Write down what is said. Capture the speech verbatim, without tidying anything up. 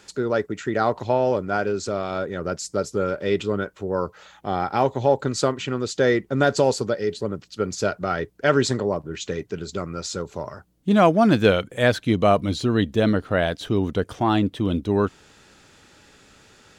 like we treat alcohol, and that is, uh, you know, that's that's the age limit for uh, alcohol consumption in the state, and that's also the age limit that's been set by every single other state that has done this so far. You know, I wanted to ask you about Missouri Democrats who have declined to endorse